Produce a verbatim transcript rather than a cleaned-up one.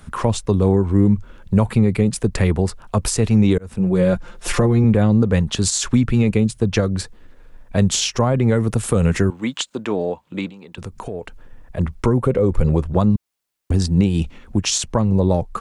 across the lower room, knocking against the tables, upsetting the earthenware, throwing down the benches, sweeping against the jugs, and striding over the furniture, reached the door leading into the court, and broke it open with one his knee, which sprung the lock.